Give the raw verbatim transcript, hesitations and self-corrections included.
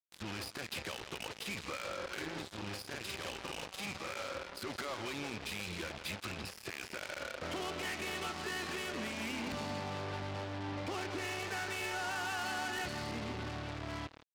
Sua Estética Automotiva. Sua Estética Automotiva. Seu carro em um dia de princesa. O que é que você viu em mim? Por que ainda me olha assim?